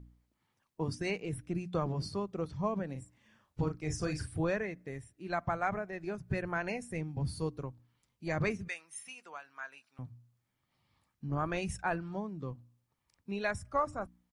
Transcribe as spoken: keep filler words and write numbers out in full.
Os he escrito a vosotros jóvenes, porque sois fuertes y la palabra de Dios permanece en vosotros y habéis vencido al maligno. No améis al mundo, ni las cosas